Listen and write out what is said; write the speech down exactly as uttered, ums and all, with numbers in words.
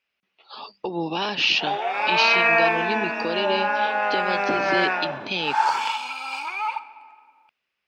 ububasha, inshingano n'imikorere by'abagize Inteko